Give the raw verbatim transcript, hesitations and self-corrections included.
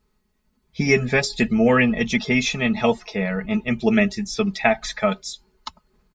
He invested more in education and health care and implemented some tax cuts.